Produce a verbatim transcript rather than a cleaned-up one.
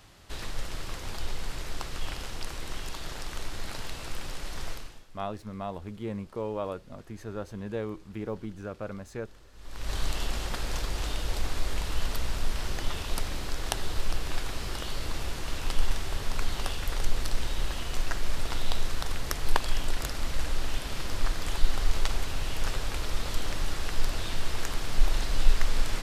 Mali sme málo hygienikov, ale tí sa zase nedajú vyrobiť za pár mesiacov.